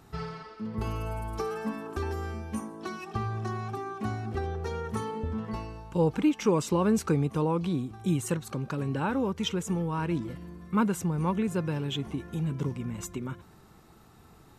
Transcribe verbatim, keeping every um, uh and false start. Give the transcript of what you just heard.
Po priču o slovenskoj mitologiji i srpskom kalendaru otišle smo u Arilje, mada smo je mogli zabeležiti i na drugim mestima.